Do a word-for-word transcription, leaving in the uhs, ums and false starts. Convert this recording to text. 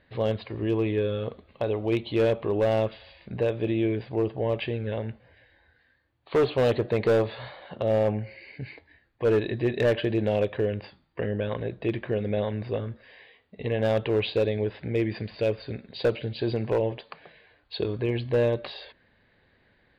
lines to really uh, either wake you up or laugh. That video is worth watching. Um, first one I could think of, um, but it, it, did, it actually did not occur in Springer Mountain. It did occur in the mountains, um, in an outdoor setting with maybe some substance, substances involved. So there's that.